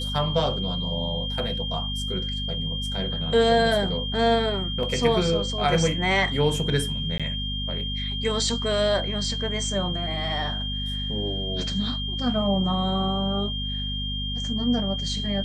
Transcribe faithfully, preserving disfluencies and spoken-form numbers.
ハンバーグのあの種とか作るときとかにも使えるかなと思うんですけど、うんうん、でも結局そうそうそうあれも養殖ですもんね、やっぱり。養殖、養殖ですよね。あとなんだろうな。あとなんだろう、私がや